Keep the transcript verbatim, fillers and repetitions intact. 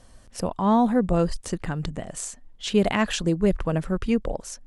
So all her boasts had come to this. She had actually whipped one of her pupils.